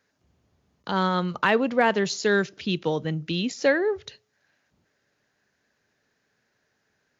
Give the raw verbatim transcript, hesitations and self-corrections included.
Um, I would rather serve people than be served.